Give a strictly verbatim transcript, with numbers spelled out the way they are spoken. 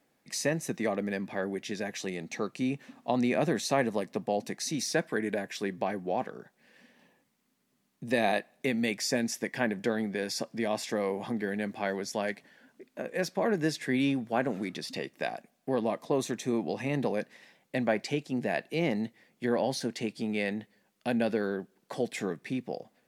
makes sense that the Ottoman Empire, which is actually in Turkey, on the other side of like the Baltic Sea, separated actually by water, that it makes sense that kind of during this, the Austro-Hungarian Empire was like, as part of this treaty, why don't we just take that? We're a lot closer to it, we'll handle it. And by taking that in, you're also taking in another culture of people.